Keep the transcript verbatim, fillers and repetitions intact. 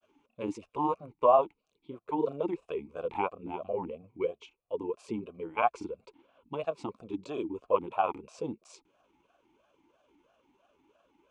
As he thought and thought, he recalled another thing that had happened that morning, which, although it seemed a mere accident, might have something to do with what had happened since.